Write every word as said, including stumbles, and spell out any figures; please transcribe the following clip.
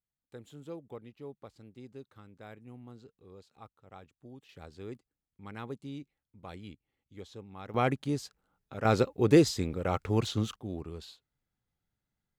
تٔمۍ سٕنٛزو گۄڈٕنچو پسندیدٕ خانٛدارِنیٚو منٛزٕ ٲس اکھ راجپوٗت شَہزٲدۍ، مناوتی بایی، یۄسہٕ مارواڑ کِس رازٕ اُدے سِنگھ راٹھور سٕنٛز کوٗر ٲس۔